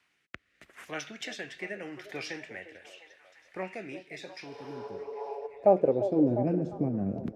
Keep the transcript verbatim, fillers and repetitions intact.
Les dutxes ens queden a uns dos-cents metres, però el camí és absolutament curt. Cal travessar una gran esplanada.